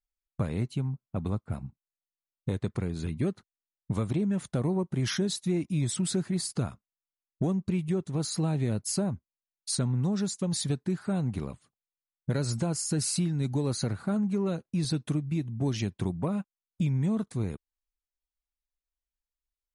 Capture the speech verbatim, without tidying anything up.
по этим облакам. Это произойдет во время второго пришествия Иисуса Христа. Он придет во славе Отца со множеством святых ангелов. Раздастся сильный голос архангела, и затрубит Божья труба, и мертвые